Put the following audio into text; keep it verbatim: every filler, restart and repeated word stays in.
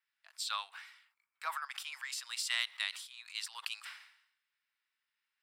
And so, Governor McKee recently said that he is looking